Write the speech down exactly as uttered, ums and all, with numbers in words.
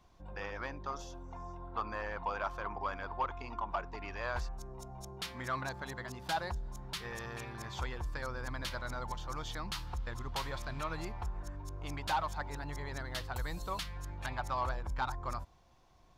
de eventos donde poder hacer un poco de networking, compartir ideas. Mi nombre es Felipe Cañizares, eh, soy el C E O de D M N T R Network Solutions del grupo BIOS Technology. Invitaros a que el año que viene vengáis al evento, venga a todos a ver caras conocidas.